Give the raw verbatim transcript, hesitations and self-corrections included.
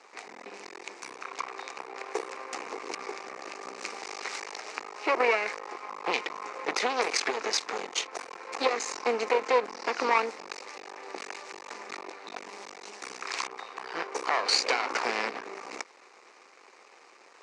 Here we are. Wait, the two lakes built this bridge. Yes, indeed they did. Now come on. Oh, stop, man.